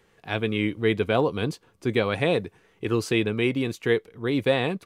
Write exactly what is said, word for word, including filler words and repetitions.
Avenue redevelopment to go ahead. It'll see the median strip revamped